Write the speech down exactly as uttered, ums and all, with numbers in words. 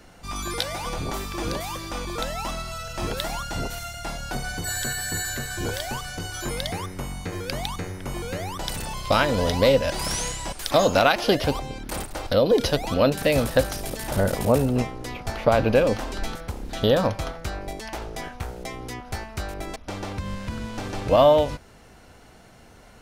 Finally made it. Oh, that actually took... It only took one thing of hits, or one try to do. Yeah. Well...